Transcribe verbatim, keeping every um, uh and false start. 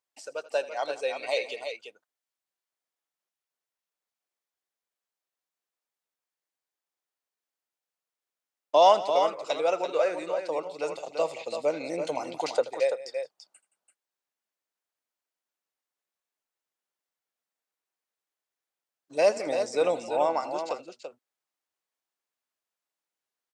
حسابات تانية، عامل زي النهائي كده. اه انتوا كمان خلي بالك برضه، ايوه دي نقطه برضه لازم تحطها في الحسبان، ان انتوا ما عندكوش تبديلات. لازم ينزلهم، هو ما عندوش تبديلات.